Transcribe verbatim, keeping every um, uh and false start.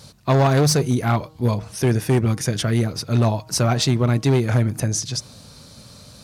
Oh, I also eat out, well, through the food blog, et cetera. I eat out a lot. So actually, when I do eat at home, it tends to just